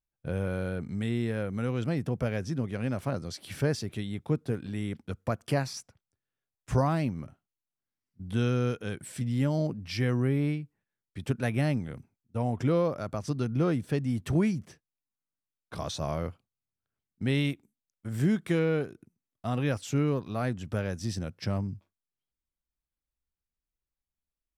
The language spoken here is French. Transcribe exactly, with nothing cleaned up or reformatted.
Euh, mais euh, malheureusement, il est au paradis, donc il n'y a rien à faire. Donc, ce qu'il fait, c'est qu'il écoute les le podcasts Prime de euh, Filion, Jerry, puis toute la gang. Là. Donc là, à partir de là, il fait des tweets. Crasseur. Mais vu que André Arthur, live du paradis, c'est notre chum,